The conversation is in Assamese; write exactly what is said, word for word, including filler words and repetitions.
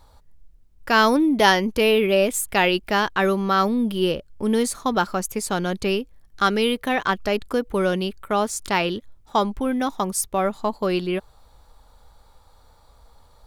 কাউণ্ট ডান্টে ৰে স্কাৰিকা আৰু মাউং গিয়ে ঊনৈছ শ বাষষ্ঠি চনতেই আমেৰিকাৰ আটাইতকৈ পুৰণি ক্ৰছ ষ্টাইল সম্পূৰ্ণ সংস্পৰ্শ শৈলীৰ